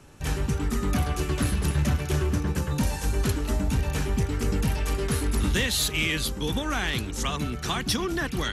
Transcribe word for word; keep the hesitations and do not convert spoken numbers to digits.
This is Boomerang from Cartoon Network.